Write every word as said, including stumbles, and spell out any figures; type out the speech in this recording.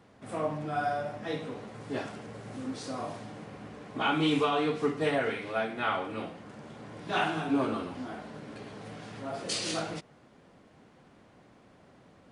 From uh, April. Yeah. When we start. I mean, while you're preparing, like now, no? No, no, no. No, no, no. no. Okay.